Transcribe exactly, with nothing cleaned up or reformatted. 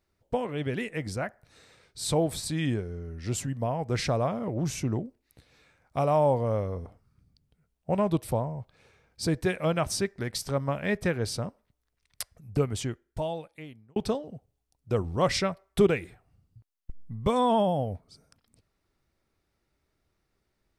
pas révélé exact, sauf si euh, je suis mort de chaleur ou sous l'eau. Alors, euh, on en doute fort. C'était un article extrêmement intéressant de M. Paul A. Nuttall de Russia Today. Bon,